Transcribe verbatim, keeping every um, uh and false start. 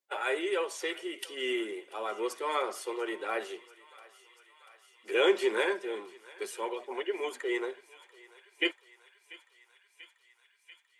Aí eu sei que, que Alagoas tem uma sonoridade grande, né? Tem, um- o pessoal gosta muito de música aí, né? Que-